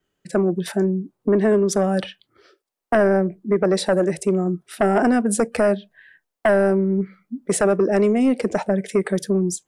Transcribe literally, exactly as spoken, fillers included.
يهتموا بالفن من هن وصغار ببلش هذا الاهتمام. فأنا بتذكر بسبب الأنمي كنت أحضر كتير كرتونز،